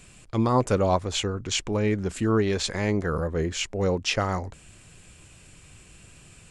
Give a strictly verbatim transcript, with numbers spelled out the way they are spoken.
A mounted officer displayed the furious anger of a spoiled child.